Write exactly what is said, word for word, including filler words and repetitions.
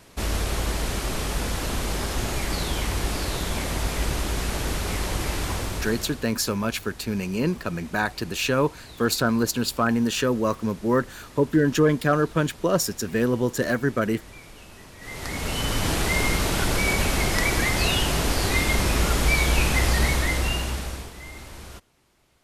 Draitser, thanks so much for tuning in, coming back to the show. First-time listeners finding the show, welcome aboard. Hope you're enjoying Counterpunch Plus. It's available to everybody.